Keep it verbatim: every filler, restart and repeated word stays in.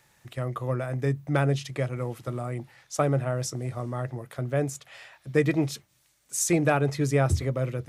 Ceann Comhairle, and they managed to get it over the line. Simon Harris and Micheál Martin were convinced. They didn't seem that enthusiastic about it at